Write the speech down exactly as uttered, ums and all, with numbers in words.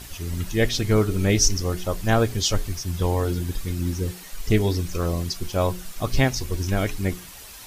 And if you actually go to the Mason's workshop, now they're constructing some doors in between these uh, tables and thrones, which I'll I'll cancel because now I can make